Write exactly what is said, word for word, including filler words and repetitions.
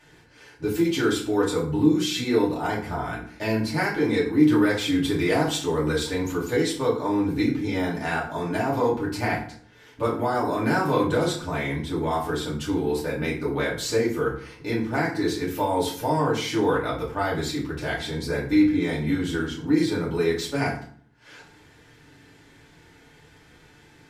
The feature sports a blue shield icon, and tapping it redirects you to the App Store listing for Facebook-owned V P N app Onavo Protect. But while Onavo does claim to offer some tools that make the web safer, in practice it falls far short of the privacy protections that V P N users reasonably expect.